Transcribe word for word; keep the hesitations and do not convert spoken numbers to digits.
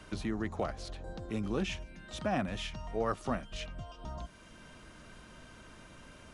as you request, English, Spanish, or French.